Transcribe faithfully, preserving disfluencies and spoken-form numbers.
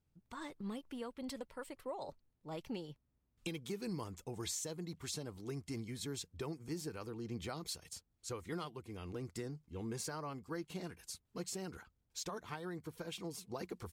but might be open to the perfect role, like me. In a given month, over seventy percent of LinkedIn users don't visit other leading job sites. So if you're not looking on LinkedIn, you'll miss out on great candidates like Sandra. Start hiring professionals like a professional.